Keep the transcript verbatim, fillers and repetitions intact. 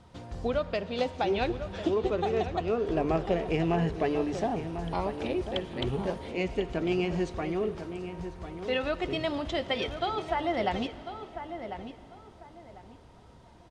¿Puro perfil español? Puro perfil español, la máscara es más españolizada. Ah, ok, perfecto. Uh-huh. Este también es español, también es español. Pero veo que sí tiene mucho detalle, todo sale de la misma.